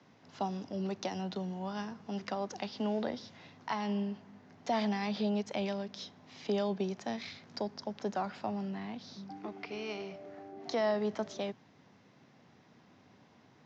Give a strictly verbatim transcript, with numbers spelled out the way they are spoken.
van onbekende donoren, want ik had het echt nodig. En daarna ging het eigenlijk veel beter, tot op de dag van vandaag. Oké. Okay. Ik uh, weet dat jij